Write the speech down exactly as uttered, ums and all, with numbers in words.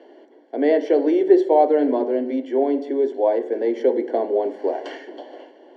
A man shall leave his father and mother and be joined to his wife, and they shall become one flesh.